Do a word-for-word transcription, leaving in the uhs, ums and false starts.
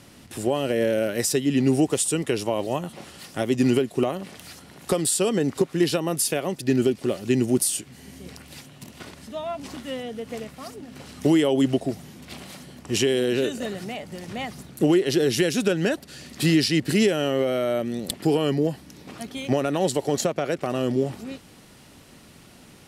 pouvoir euh, essayer les nouveaux costumes que je vais avoir avec des nouvelles couleurs. Comme ça, mais une coupe légèrement différente puis des nouvelles couleurs, des nouveaux tissus. Okay. Tu dois avoir beaucoup de, de téléphones? Oui, oh oui, beaucoup. Je, je... Juste de le, mettre, de le mettre? Oui, je, je viens juste de le mettre, puis j'ai pris un, euh, pour un mois. Okay. Mon annonce va continuer à apparaître pendant un mois. Oui.